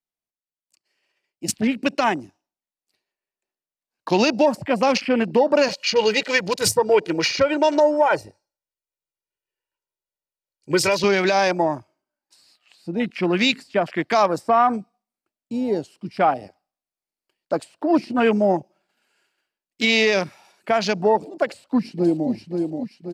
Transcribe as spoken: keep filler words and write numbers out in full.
І стоїть питання. Коли Бог сказав, що недобре чоловікові бути самотнім, що він мав на увазі? Ми зразу уявляємо, сидить чоловік з чашкою кави сам і скучає. Так скучно йому. І каже Бог, ну так скучно йому. Скучно йому.